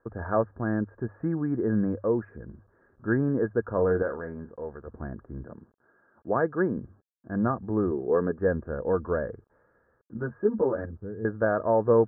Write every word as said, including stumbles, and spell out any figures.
to houseplants to seaweed in the ocean, green is the color that reigns over the plant kingdom. Why green, and not blue or magenta or gray? The simple answer is that although